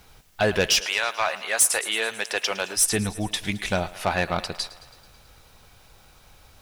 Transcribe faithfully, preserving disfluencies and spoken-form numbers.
Albert Speer war in erster Ehe mit der Journalistin Ruth Winkler verheiratet.